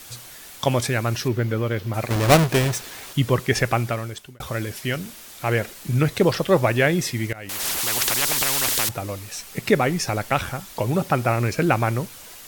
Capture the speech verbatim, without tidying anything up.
cómo se llaman sus vendedores más relevantes y por qué ese pantalón es tu mejor elección. A ver, no es que vosotros vayáis y digáis, me gustaría comprar unos pantalones. Es que vais a la caja con unos pantalones en la mano